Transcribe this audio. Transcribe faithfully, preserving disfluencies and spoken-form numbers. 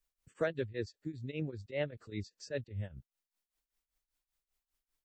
friend of his, whose name was Damocles, said to him,